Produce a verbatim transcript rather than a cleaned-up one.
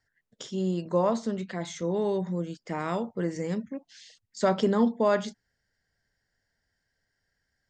que gostam de cachorro e tal, por exemplo, só que não pode.